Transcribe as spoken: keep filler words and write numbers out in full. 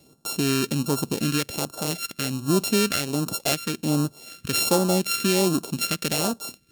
to Invisible India podcast on YouTube. Our link is also in the show notes here. You can check it out.